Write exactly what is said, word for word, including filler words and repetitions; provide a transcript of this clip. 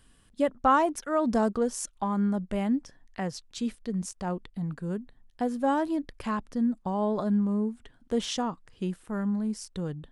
Yet bides Earl Douglas on the bent, as chieftain stout and good, as valiant captain all unmoved, the shock he firmly stood.